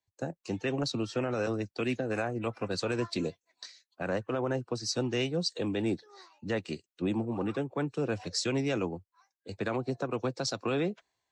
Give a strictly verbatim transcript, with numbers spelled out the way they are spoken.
que entrega una solución a la deuda histórica de las y los profesores de Chile. Agradezco la buena disposición de ellos en venir, ya que tuvimos un bonito encuentro de reflexión y diálogo. Esperamos que esta propuesta se apruebe